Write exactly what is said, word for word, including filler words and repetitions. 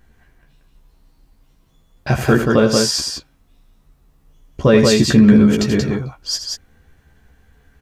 effortless place you can move to.